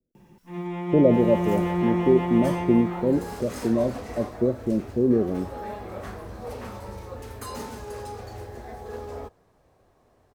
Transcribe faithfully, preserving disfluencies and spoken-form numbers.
Collaborateurs: Monsieur Marc et Michel, personnages, acteurs qui ont créé le rôle.